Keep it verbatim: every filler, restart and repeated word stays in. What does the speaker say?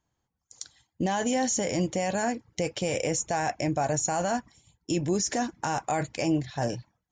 Nadia se entera de que está embarazada y busca a Arcángel.